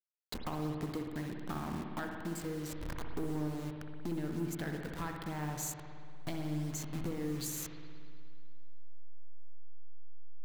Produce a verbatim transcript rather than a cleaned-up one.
all of the different um, art pieces, or, you know, we started the podcast, and there's